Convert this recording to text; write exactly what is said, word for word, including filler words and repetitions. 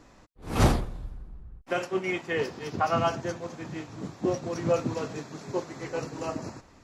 সিদ্ধান্ত নিয়েছে যে সারা রাজ্যের মধ্যে যে দুস্থ পরিবারগুলো, যে দুস্থ ক্রিকেটারগুলো